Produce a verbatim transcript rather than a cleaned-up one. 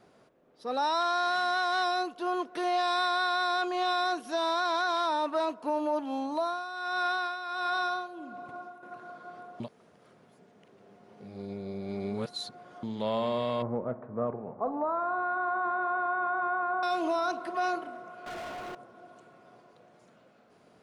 صلاة القيام أثابكم الله. الله أكبر. الله أكبر.